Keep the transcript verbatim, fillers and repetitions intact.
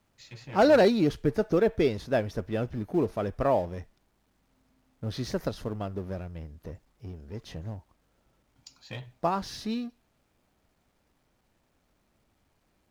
Sì, sì. Allora io, spettatore, penso, dai, mi sta pigliando per il culo, fa le prove. Non si sta trasformando veramente. E invece no. Sì. Passi